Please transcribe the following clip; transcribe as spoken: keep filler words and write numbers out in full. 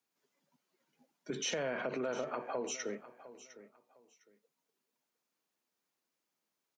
The chair had leather upholstery.